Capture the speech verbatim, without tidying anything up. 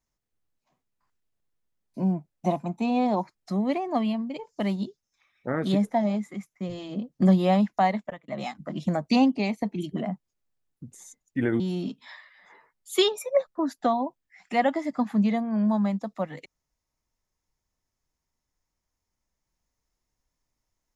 mm, de repente octubre, noviembre, por allí. Ah, Y sí. esta vez este, los llevé a mis padres para que la vean, porque dije, no, tienen que ver esta película. Sí, le- Y sí, sí les gustó. Claro que se confundieron en un momento por